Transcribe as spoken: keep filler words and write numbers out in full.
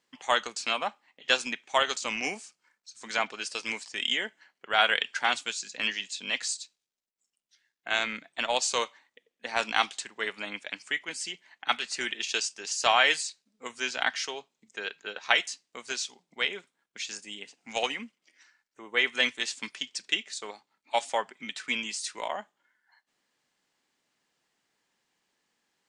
particle to another. It doesn't, the particles don't move. So for example, this doesn't move to the ear, but rather it transfers its energy to the next. Um, and also it has an amplitude, wavelength, and frequency. Amplitude is just the size of this actual, the, the height of this wave, which is the volume. The wavelength is from peak to peak, so how far in between these two are.